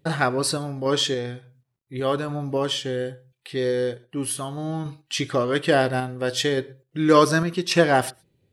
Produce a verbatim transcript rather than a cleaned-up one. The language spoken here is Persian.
حواسمون باشه، یادمون باشه که دوستامون چی کاره کردن و چه لازمه که چه رفت